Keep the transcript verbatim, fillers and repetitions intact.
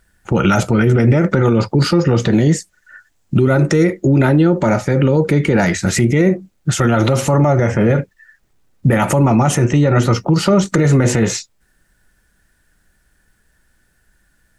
pues las podéis vender, pero los cursos los tenéis durante un año para hacer lo que queráis. Así que son las dos formas de acceder de la forma más sencilla a nuestros cursos. Tres meses